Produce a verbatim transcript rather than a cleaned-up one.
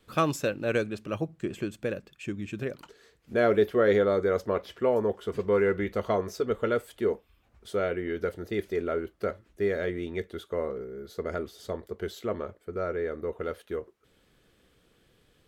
chanser när Rögle spelar hockey i slutspelet tjugo tjugotre. Nej, och det tror jag är hela deras matchplan också. För börjar byta chanser med Skellefteå så är det ju definitivt illa ute. Det är ju inget du ska, som är hälsosamt att pyssla med. För där är ändå Skellefteå